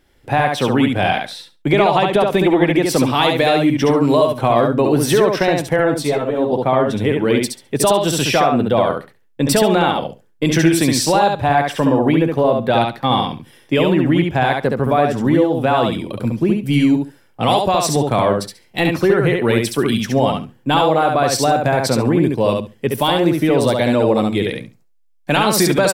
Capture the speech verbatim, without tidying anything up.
Packs or repacks. We get all hyped up thinking we're going to get some high-value Jordan Love card, but with zero transparency on available cards and hit rates, it's all just a shot in the dark. Until now, introducing Slab Packs from arena club dot com, the only repack that provides real value, a complete view on all possible cards, and clear hit rates for each one. Now when I buy Slab Packs on Arena Club, it finally feels like I know what I'm getting. And honestly, the best